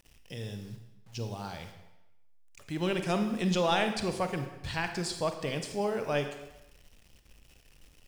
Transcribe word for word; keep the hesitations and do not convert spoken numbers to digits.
in July. People are going to come in July to a fucking packed as fuck dance floor? Like,